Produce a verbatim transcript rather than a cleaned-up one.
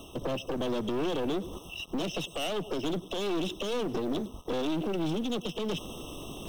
a classe trabalhadora, né? Nessas pautas, eles, eles perdem, né? É, inclusive na questão das